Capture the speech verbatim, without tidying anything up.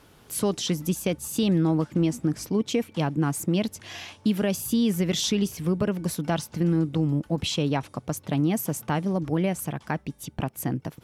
пятьсот шестьдесят семь новых местных случаев и одна смерть. И в России завершились выборы в Государственную Думу. Общая явка по стране составила более сорок пять процентов.